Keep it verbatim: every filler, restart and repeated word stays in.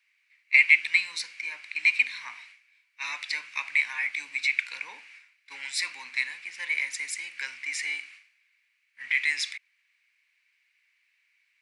Edit नहीं हो सकती आपकी। लेकिन हाँ, आप जब अपने आरटीओ विजिट करो तो उनसे बोल देना कि सर ऐसे ऐसे गलती से डिटेल्स